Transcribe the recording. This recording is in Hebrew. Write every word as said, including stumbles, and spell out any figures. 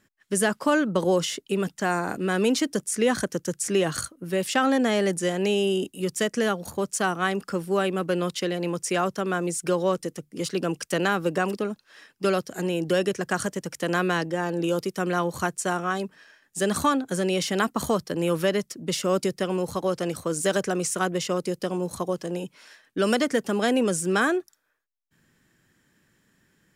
וזה הכל בראש. אם אתה מאמין שתצליח, אתה תצליח, ואפשר לנהל את זה. אני יוצאת לארוחות צהריים קבוע עם הבנות שלי, אני מוציאה אותה מהמסגרות, את, יש לי גם קטנה וגם גדול, גדולות, אני דואגת לקחת את הקטנה מהגן, להיות איתם לארוחת צהריים, זה נכון, אז אני ישנה פחות, אני עובדת בשעות יותר מאוחרות, אני חוזרת למשרד בשעות יותר מאוחרות, אני לומדת לתמרן עם הזמן,